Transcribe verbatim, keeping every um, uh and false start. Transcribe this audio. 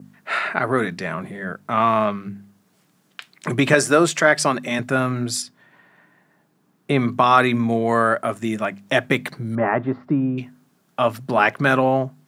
I wrote it down here. Um, because those tracks on Anthems embody more of the like epic majesty of black metal